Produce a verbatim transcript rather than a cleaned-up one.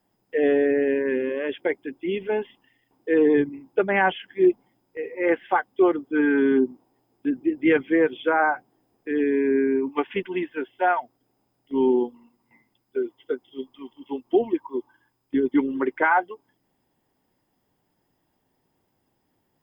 uh, expectativas. Uh, também acho que esse factor de, de, de haver já uh, uma fidelização do, de, portanto, do, do, de um público, de, de um mercado,